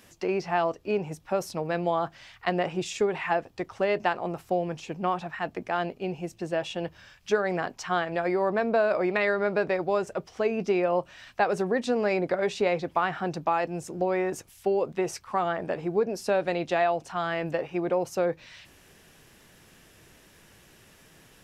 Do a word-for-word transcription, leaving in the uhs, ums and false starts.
It's detailed in his personal memoir, and that he should have declared that on the form and should not have had the gun in his possession during that time. Now, you'll remember, or you may remember, there was a plea deal that was originally negotiated by Hunter Biden's lawyers for this crime, that he wouldn't serve any jail time, that he would also